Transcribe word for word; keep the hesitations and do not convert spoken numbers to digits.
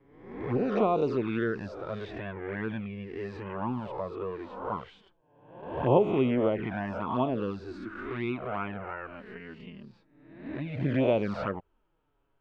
Your job as a leader is to understand where the meaning is in your own responsibilities first. Hopefully you recognize that one of those is to create the right environment for your teams. And you can do that in several